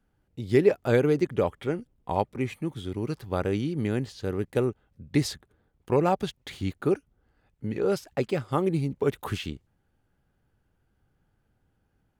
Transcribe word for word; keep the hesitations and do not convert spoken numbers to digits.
ییٚلہ آیورویدک ڈاکٹرن آپریشنک ضرورت ورٲیۍ میٲنۍ سروائیکل ڈسک پرولاپس ٹھیک کٔر مےٚ ٲس اکہ ہٲنگنیہ ہٕنٛدۍ پٲٹھۍ خوشی۔